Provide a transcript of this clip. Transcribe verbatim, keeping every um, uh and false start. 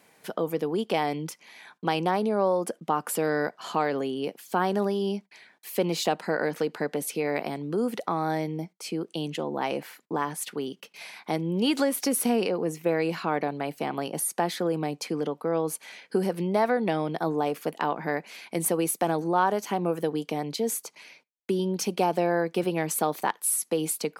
over the weekend, my nine-year-old boxer Harley finally finished up her earthly purpose here and moved on to angel life last week. And needless to say, it was very hard on my family, especially my two little girls who have never known a life without her. And so we spent a lot of time over the weekend just being together, giving ourselves that space to